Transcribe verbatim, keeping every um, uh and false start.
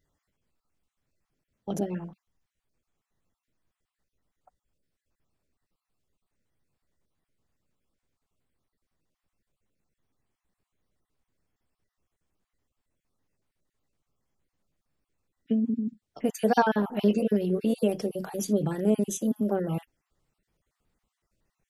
맞아요. 음, 그 제가 알기로는 요리에 되게 관심이 많으신 걸로 알고